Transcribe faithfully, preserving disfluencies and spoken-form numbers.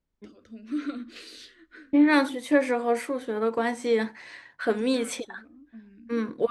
头痛。听上去确实和数学的关系很密切。是的，嗯，嗯，我